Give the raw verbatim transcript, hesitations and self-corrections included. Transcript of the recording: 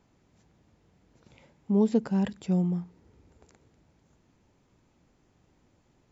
музыка артема